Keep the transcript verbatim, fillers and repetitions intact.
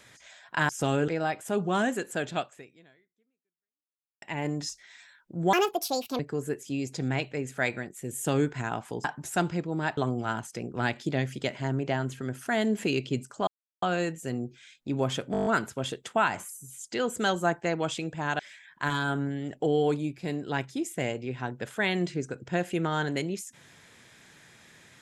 Uh, so be like, so why is it so toxic? You know, and one, one of the chief chemicals that's used to make these fragrances so powerful. Some people might be long lasting, like, you know, if you get hand-me-downs from a friend for your kids' clothes and you wash it once, wash it twice, still smells like their washing powder. Um, or you can, like you said, you hug the friend who's got the perfume on and then you